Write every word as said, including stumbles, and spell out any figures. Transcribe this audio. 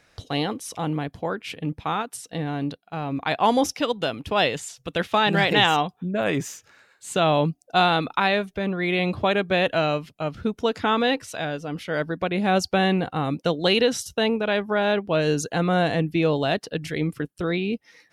plants on my porch in pots, and um, I almost killed them twice, but they're fine nice. right now. Nice. So um, I have been reading quite a bit of, of Hoopla comics, as I'm sure everybody has been. Um, the latest thing that I've read was Emma and Violette, A Dream for Three.